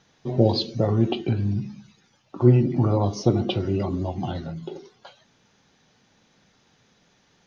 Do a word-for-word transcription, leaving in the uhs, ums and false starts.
He was buried in Green River Cemetery on Long Island.